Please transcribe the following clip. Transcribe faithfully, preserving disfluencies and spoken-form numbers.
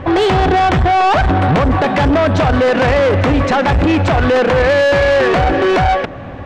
মনটা কেন চলে রে, তুই ছাড়া কি চলে রে।